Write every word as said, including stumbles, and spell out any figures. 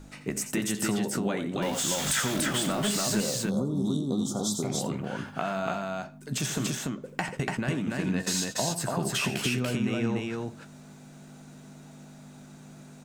It's digital, digital weight, weight loss, loss tools. tools. Now, this, now, this is a really interesting one. Uh, just some, just some epic, epic names, names in this, in this article. article. Shaquille O'Neal,